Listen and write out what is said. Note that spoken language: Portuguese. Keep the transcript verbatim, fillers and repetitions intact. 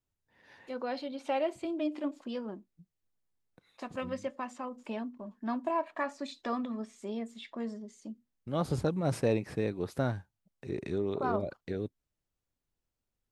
Eu gosto de série assim, bem tranquila. Só pra Sim. você passar o tempo. Não pra ficar assustando você, essas coisas assim. Nossa, sabe uma série que você ia gostar? Eu, eu, Qual? eu